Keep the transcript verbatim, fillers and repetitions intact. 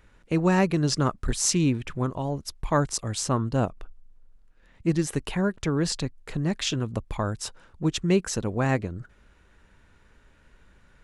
A wagon is not perceived when all its parts are summed up. It is the characteristic connection of the parts which makes it a wagon.